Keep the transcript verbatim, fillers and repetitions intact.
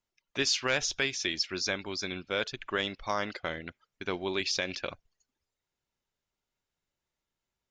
This rare species resembles an inverted green pine cone with a woolly center.